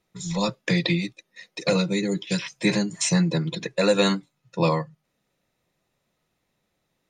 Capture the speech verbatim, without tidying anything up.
What they did, the elevator just didn't send them to the eleventh floor.